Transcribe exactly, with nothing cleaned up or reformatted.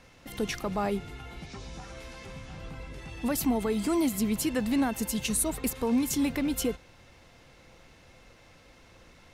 .бай. восьмого июня с девяти до двенадцати часов исполнительный комитет